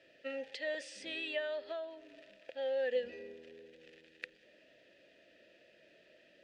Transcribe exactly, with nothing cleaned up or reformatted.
to see your home.